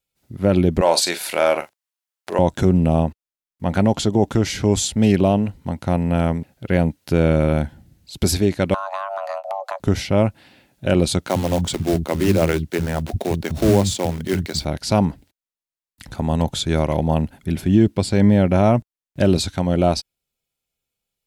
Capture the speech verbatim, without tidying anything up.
Väldigt bra siffror. Bra kunna. Man kan också gå kurs hos Milan. Man kan eh, rent eh, specifika dagar kurser. Eller så kan man också boka vidareutbildningar på K T H som yrkesverksam. Kan man också göra om man vill fördjupa sig mer där. Eller så kan man ju läsa